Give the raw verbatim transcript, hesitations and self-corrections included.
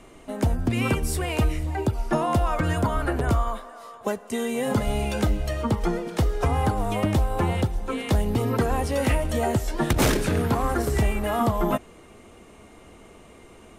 And in between, oh, I really wanna know, what do you mean? Oh, when you nod your head yes, but you wanna say no.